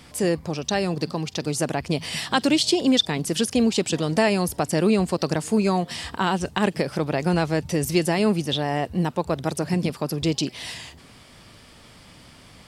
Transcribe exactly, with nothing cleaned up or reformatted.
pożyczają, gdy komuś czegoś zabraknie. A turyści i mieszkańcy wszystkiemu się przyglądają, spacerują, fotografują, a Arkę Chrobrego nawet zwiedzają. Widzę, że na pokład bardzo chętnie wchodzą dzieci.